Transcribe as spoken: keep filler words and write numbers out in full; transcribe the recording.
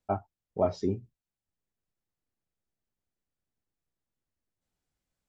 o así.